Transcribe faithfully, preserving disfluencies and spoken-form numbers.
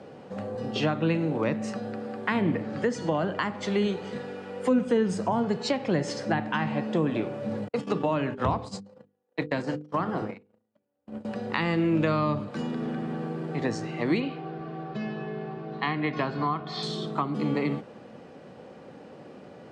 juggling with, and this ball actually fulfills all the checklists that I had told you. If the ball drops, it doesn't run away, and uh, it is heavy, and it does not come in the